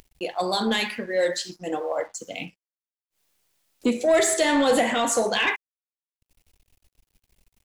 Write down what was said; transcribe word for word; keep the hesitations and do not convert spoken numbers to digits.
Alumni Career Achievement Award today. Before STEM was a household act,